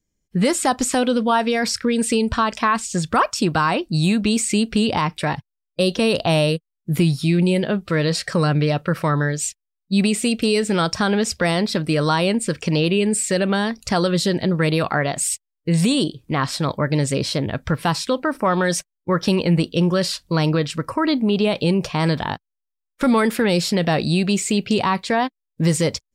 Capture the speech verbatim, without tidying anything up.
This episode of the Y V R Screen Scene podcast is brought to you by U B C P ACTRA, aka the Union of British Columbia Performers. U B C P is an autonomous branch of the Alliance of Canadian Cinema, Television, and Radio Artists, the national organization of professional performers working in the English language recorded media in Canada. For more information about U B C P ACTRA, visit